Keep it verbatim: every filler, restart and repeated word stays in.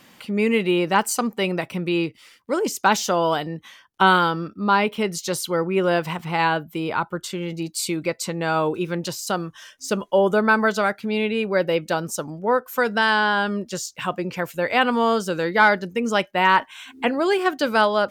community, that's something that can be really special. And um, my kids, just where we live, have had the opportunity to get to know even just some some older members of our community where they've done some work for them, just helping care for their animals or their yards and things like that, and really have developed